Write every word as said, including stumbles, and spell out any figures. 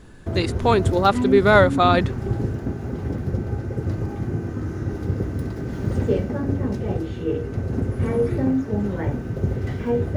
These points will have to be verified.